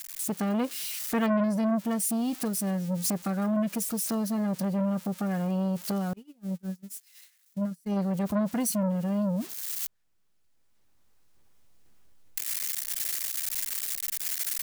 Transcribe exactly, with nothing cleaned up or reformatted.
respetable, pero al menos den un placito, o sea, se paga una que es costosa, la otra yo no la puedo pagar ahí todavía, entonces, no sé, digo yo como presionar ahí, ¿no?